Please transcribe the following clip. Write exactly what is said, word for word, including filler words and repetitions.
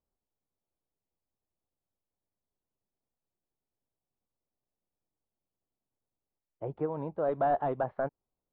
Ay, qué bonito, hay, ba- hay bastante.